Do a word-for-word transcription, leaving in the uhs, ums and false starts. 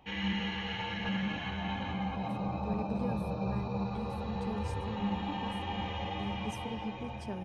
Böyle biliyorsun ben en son çalıştığım yerde biz e, bir süre hibrit çalıştık.